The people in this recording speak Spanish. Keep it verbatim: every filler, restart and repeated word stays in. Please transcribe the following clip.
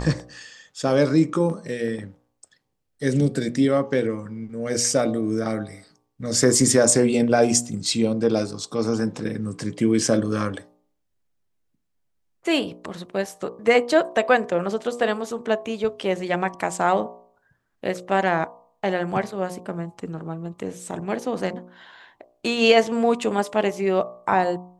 Sabe rico, eh, es nutritiva, pero no es saludable. No sé si se hace bien la distinción de las dos cosas entre nutritivo y saludable. Sí, por supuesto. De hecho, te cuento, nosotros tenemos un platillo que se llama casado. Es para el almuerzo, básicamente. Normalmente es almuerzo o cena. Y es mucho más parecido al